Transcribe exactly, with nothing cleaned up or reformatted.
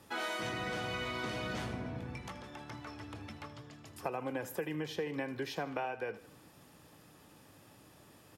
سلامونه ستړي مشئ. نن دوشنبه ده